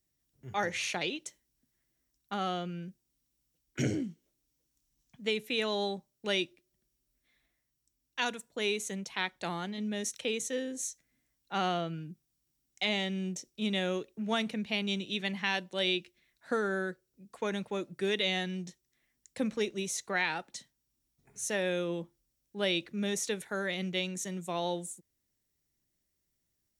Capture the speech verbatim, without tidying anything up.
mm-hmm. are shite. Um, they feel like out of place and tacked on in most cases. Um, and, you know, one companion even had like her quote unquote good end completely scrapped. So like most of her endings involve